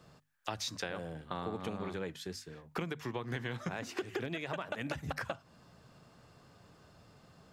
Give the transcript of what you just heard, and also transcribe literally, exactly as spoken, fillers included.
아 진짜요? 네, 아. 고급 정보를 제가 입수했어요. 그런데 불박 내면 아 그런 얘기 하면 안 된다니까.